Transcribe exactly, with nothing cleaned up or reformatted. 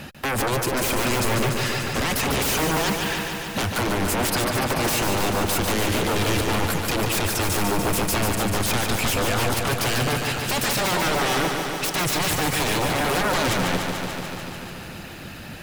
Overheid in het verleerd worden. Net heeft zonde. Dan kunnen we een voorstel hebben als je wat verdedigen door de rechtbank ten opzichte van wat het zelf met dat zaakjes van je uitspraak te hebben. Dat is allemaal staatsrechtelijk geheel en